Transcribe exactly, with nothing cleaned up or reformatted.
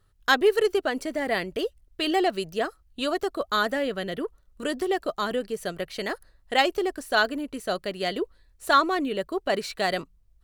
అభివృద్ధి పంచధార అంటే పిల్లల విద్య, యువతకు ఆదాయ వనరు, వృద్ధులకు ఆరోగ్య సంరక్షణ, రైతులకు సాగునీటి సౌకర్యాలు, సామాన్యులకు పరిష్కారం.